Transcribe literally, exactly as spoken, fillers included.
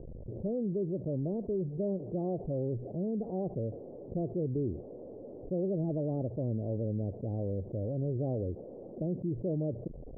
Turn visit for mappers, golf hosts, and author Tucker B. So we're going to have a lot of fun over the next hour or so. And as always, thank you so much.